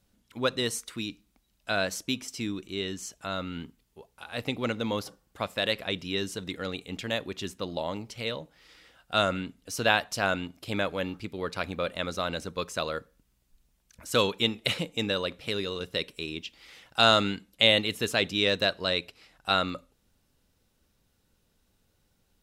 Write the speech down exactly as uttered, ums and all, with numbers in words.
what this tweet uh, speaks to is, um, I think, one of the most prophetic ideas of the early internet, which is the long tail. Um, so that um, came out when people were talking about Amazon as a bookseller. So in in the like Paleolithic age, um, and it's this idea that like um,